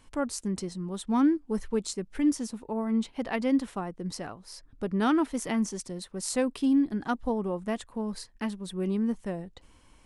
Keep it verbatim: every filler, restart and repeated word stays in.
Protestantism was one with which the Princes of Orange had identified themselves, but none of his ancestors was so keen an upholder of that cause as was William the Third.